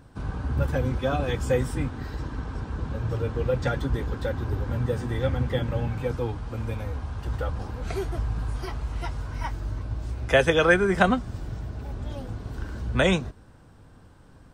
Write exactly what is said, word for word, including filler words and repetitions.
पता नहीं क्या एक्सरसाइज थी। बोला बोला चाचू देखो चाचू देखो, मैंने जैसे देखा मैंने कैमरा ऑन किया तो बंदे ने चुपचाप हो गया। कैसे कर रहे थे दिखाना? नहीं